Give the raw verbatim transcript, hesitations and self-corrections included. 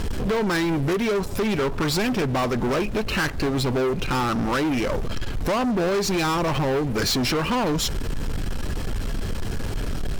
domain video theater presented by the great detectives of old-time radio. From Boise, Idaho, this is your host,